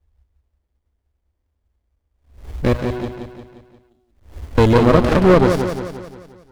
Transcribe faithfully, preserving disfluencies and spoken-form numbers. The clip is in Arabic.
الإمارات حلوة بس